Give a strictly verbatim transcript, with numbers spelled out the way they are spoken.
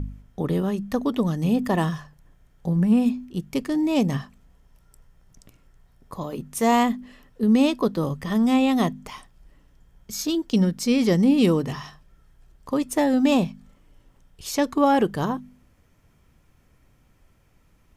俺は行ったことがねえからおめえ行ってくんねえな。こいつはうめえことを考えやがった。新規の知恵じゃねえようだ。こいつはうめえ。ひしゃくはあるか？